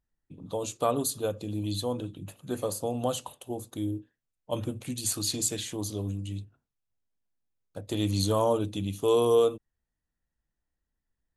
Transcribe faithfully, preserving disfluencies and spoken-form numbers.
Donc, je parlais aussi de la télévision. De, de toutes les façons, moi, je trouve que on ne peut plus dissocier ces choses-là aujourd'hui. La télévision, le téléphone,